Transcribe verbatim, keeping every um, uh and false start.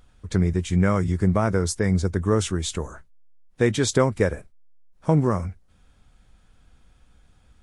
to me that you know you can buy those things at the grocery store. They just don't get it. Homegrown.